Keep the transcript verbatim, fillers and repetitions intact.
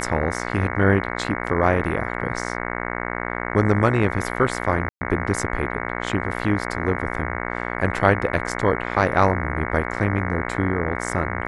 its halls, he had married a cheap variety actress. When the money of his first find had been dissipated, she refused to live with him, and tried to extort high alimony by claiming their two-year-old son